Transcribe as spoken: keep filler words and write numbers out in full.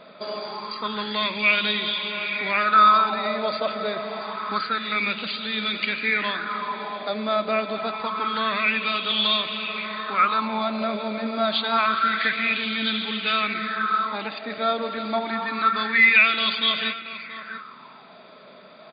صلى الله عليه وعلى آله وصحبه وسلم تسليما كثيرا. أما بعد، فاتقوا الله عباد الله، واعلموا أنه مما شاع في كثير من البلدان الاحتفال بالمولد النبوي على صاحب